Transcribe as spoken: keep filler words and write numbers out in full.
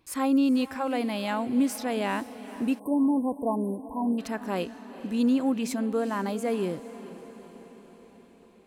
शाइनीनि खावलायनायाव, मिश्राया बिक्रम मल्हत्रानि फावनि थाखाय बिनि अडिशनबो लानाय जायो।